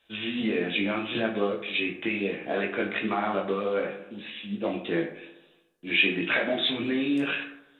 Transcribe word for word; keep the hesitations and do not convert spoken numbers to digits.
J'ai, euh, j'ai grandi là-bas, puis j'ai été à l'école primaire là-bas euh, aussi. Donc, euh, j'ai des très bons souvenirs.